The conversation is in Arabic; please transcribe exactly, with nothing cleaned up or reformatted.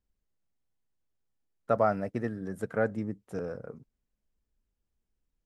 طبعا اكيد الذكريات دي بت